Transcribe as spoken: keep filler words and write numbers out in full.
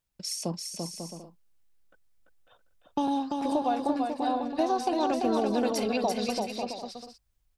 써, 써, 써. 아, 그거 말고는 그냥 회사 생활은 별로 오늘은 재미가 없었어.